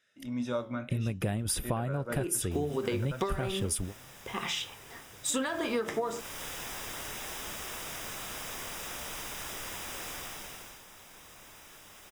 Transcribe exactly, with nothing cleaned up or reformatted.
In the game's final cutscene, Nick Precious passion. So now that you're forced.